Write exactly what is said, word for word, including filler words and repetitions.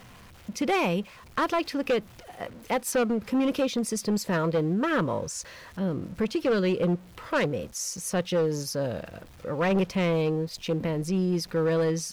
Today, I'd like to look at uh, at some communication systems found in mammals, um, particularly in primates, such as uh, orangutans, chimpanzees, gorillas,